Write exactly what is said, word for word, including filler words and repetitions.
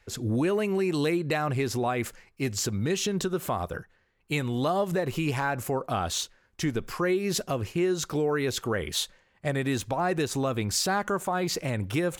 willingly laid down his life in submission to the Father, in love that he had for us, to the praise of his glorious grace. And it is by this loving sacrifice and gift